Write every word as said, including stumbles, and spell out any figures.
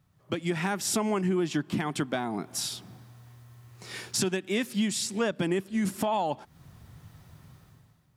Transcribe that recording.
but you have someone who is your counterbalance. So that if you slip and if you fall,